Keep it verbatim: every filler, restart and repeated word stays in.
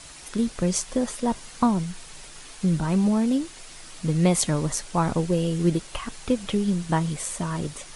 Sleeper still slept on, and by morning the miser was far away with the captive dream by his side.